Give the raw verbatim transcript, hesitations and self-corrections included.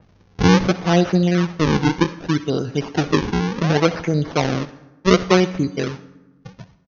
Unsurprisingly for religious people, his position in the Western Front was very people.